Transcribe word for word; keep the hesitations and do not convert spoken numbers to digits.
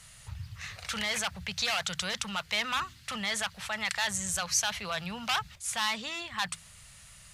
Tunaweza kupikia watoto wetu mapema, tunaweza kufanya kazi za usafi wa nyumba. Saa hii hatu